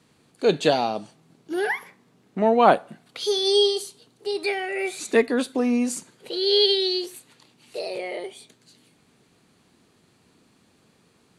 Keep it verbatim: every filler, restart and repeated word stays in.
Good job. More? More what? Please, stickers. Stickers, please. Please, stickers.